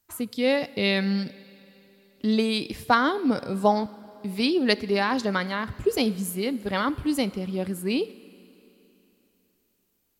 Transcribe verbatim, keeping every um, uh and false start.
c'est que euh, les femmes vont vivre le T D A H de manière plus invisible, vraiment plus intériorisée.